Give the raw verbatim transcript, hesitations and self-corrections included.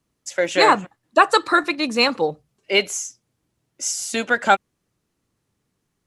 For sure. Yeah, that's a perfect example. It's super comfortable.